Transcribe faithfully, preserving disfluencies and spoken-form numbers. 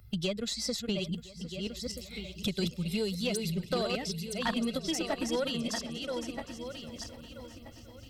Συγκέντρωση σε σπίτι και το Υπουργείο Υγείας της Βικτόριας αντιμετωπίζει κατηγορίες.